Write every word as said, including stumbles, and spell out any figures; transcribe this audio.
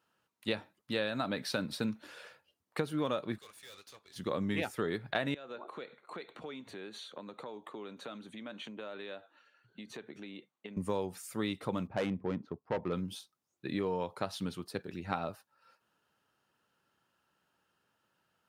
Yeah, yeah, and that makes sense. And because we want to, we've got a few other topics we've got to move yeah. through. Any other quick quick pointers on the cold call in terms of, you mentioned earlier, you typically involve three common pain points or problems that your customers will typically have.